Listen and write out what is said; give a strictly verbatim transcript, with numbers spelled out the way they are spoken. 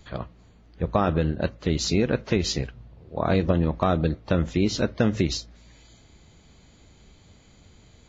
يقابل التيسير التيسير، وأيضا يقابل التنفيس التنفيس.